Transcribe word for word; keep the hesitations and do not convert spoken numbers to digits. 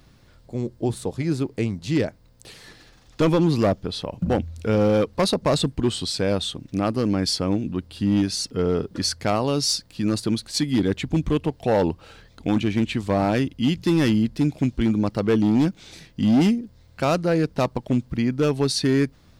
com o sorriso em dia. Então vamos lá, pessoal. Bom, uh, passo a passo para o sucesso nada mais são do que uh, escalas que nós temos que seguir. É tipo um protocolo, onde a gente vai item a item, cumprindo uma tabelinha, e cada etapa cumprida você